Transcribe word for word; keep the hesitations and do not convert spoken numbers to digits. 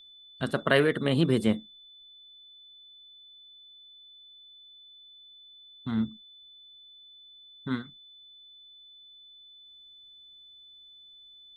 अच्छा, प्राइवेट में ही भेजें। हम्म। हम्म।